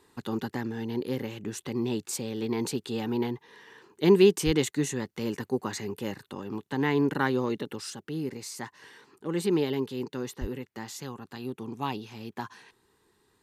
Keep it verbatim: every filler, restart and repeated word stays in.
Atonta tämmöinen erehdysten neitseellinen sikiäminen. En viitsi edes kysyä teiltä, kuka sen kertoi, mutta näin rajoitetussa piirissä olisi mielenkiintoista yrittää seurata jutun vaiheita